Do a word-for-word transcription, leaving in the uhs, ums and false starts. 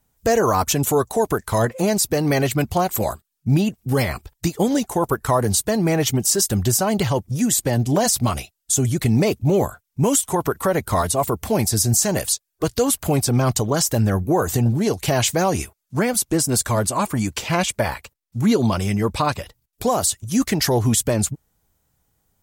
better option for a corporate card and spend management platform. Meet Ramp, the only corporate card and spend management system designed to help you spend less money so you can make more. Most corporate credit cards offer points as incentives, but those points amount to less than their worth in real cash value. Ramp's business cards offer you cash back, real money in your pocket. Plus, you control who spends